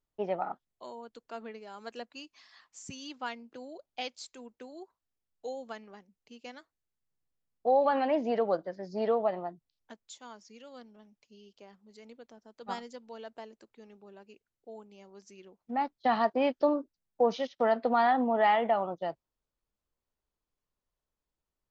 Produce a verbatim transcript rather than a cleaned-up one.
ये जवाब। ओ तुक्का भिड़ गया, मतलब कि सी one two H two two O one one, ठीक है ना? ओ वन वन जीरो बोलते हैं उसे, जीरो वन वन। अच्छा जीरो वन वन, ठीक है, मुझे नहीं पता था, तो हाँ, मैंने जब बोला पहले तो क्यों नहीं बोला कि ओ नहीं है वो जीरो। मैं चाहती थी तुम कोशिश करो, तुम्हारा मोरल डाउन हो जाता।